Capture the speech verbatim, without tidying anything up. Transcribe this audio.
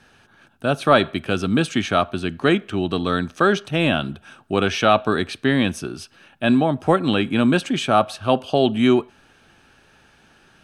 That's right, because a mystery shop is a great tool to learn firsthand what a shopper experiences. And more importantly, you know, mystery shops help hold you